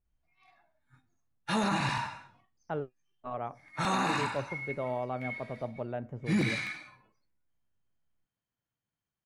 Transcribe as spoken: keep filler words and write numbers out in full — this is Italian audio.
Ah, Allora, ti dico ah. subito la mia patata bollente subito.